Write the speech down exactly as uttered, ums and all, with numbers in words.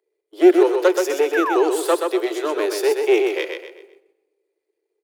یہ روہتک ضلع کے دو سب ڈویژنوں میں سے ایک ہے۔